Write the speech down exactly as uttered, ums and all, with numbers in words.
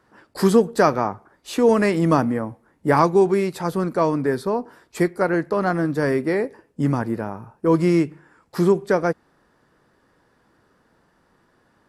구속자가 시온에 임하며 야곱의 자손 가운데서 죄가를 떠나는 자에게 임하리라. 여기 구속자가